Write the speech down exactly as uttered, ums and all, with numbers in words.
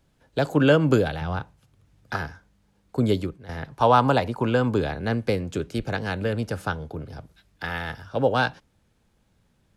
แล้วคุณเริ่มเบื่อแล้วอะอ่ะคุณอย่าหยุดนะฮะเพราะว่าเมื่อไหร่ที่คุณเริ่มเบื่อนั่นเป็นจุดที่พนักงานเริ่มที่จะฟังคุณครับอ่าเขาบอกว่า